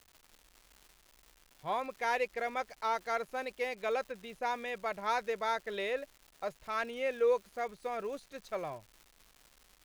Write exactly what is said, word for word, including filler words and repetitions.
हम कार्यक्रमक आकर्षणकेँ गलत दिशामे बढ़ा देबाक लेल स्थानीय लोकसभसँ रुष्ट छलहुँ।